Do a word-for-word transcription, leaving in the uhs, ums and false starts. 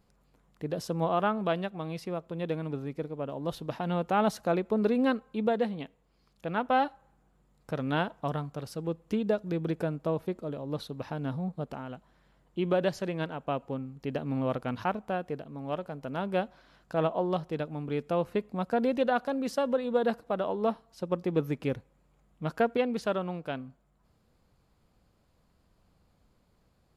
Tidak semua orang banyak mengisi waktunya dengan berzikir kepada Allah Subhanahu wa taala sekalipun ringan ibadahnya. Kenapa? Karena orang tersebut tidak diberikan taufik oleh Allah Subhanahu wa taala. Ibadah seringan apapun, tidak mengeluarkan harta, tidak mengeluarkan tenaga, kalau Allah tidak memberi taufik, maka dia tidak akan bisa beribadah kepada Allah seperti berzikir. Maka pian bisa renungkan,